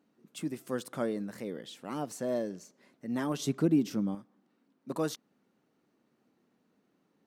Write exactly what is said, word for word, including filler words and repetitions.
to the first kari in the Cherish. Rav says that now she could eat Truma because